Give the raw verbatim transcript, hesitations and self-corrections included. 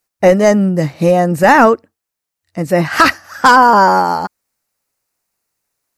and then the hands out and say, ha ha.